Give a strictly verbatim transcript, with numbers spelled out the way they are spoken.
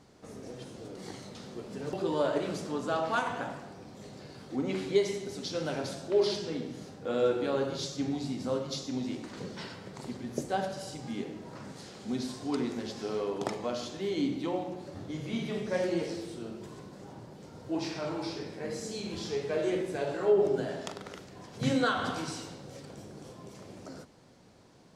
Около римского зоопарка у них есть совершенно роскошный э, биологический музей, зоологический музей. И представьте себе, мы с Колей, значит, вошли, идем и видим коллекцию. Очень хорошая, красивейшая коллекция, огромная. И надпись